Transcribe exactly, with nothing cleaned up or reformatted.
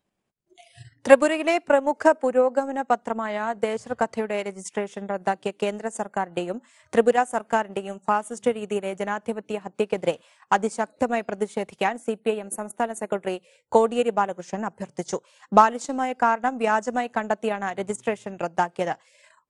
ത്രിപുരയിലെ പ്രമുഖ പുരോഗമന പത്രമായ ദേശർ കഥയുടെ രജിസ്ട്രേഷൻ റദ്ദാക്കിയ കേന്ദ്ര സർക്കാരിന്റെയും ത്രിപുര സർക്കാരിന്റെയും ഫാസിസ്റ്റ് രീതിയിലെ ജനാധിപത്യ ഹത്യക്കെതിരെ അതിശക്തമായി പ്രതിഷേധിക്കാൻ സിപിഐഎം സംസ്ഥാന സെക്രട്ടറി കോടിയേരി ബാലകൃഷ്ണൻ അഭ്യർത്ഥിച്ചു. ബാലിശമായ കാരണം വ്യാജമായി കണ്ടെത്തിയാണ് രജിസ്ട്രേഷൻ റദ്ദാക്കിയത്.